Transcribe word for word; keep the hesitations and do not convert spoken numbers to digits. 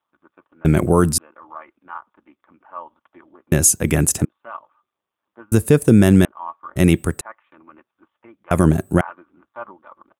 the Fifth Amendment words it a right not to be compelled to be a witness against himself. Does the Fifth Amendment offer any protection when it's the state government rather than the federal government?